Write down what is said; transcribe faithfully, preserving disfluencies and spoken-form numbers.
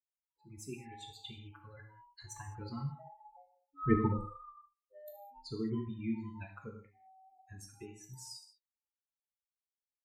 So you can see here it's just changing color as time goes on. Pretty cool. So we're going to be using that code as the basis